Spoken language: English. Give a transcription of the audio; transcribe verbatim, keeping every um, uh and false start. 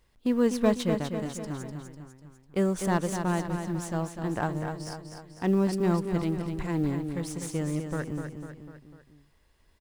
He was wretched at this time, ill-satisfied with himself and others, and was no fitting companion for Cecilia Burton.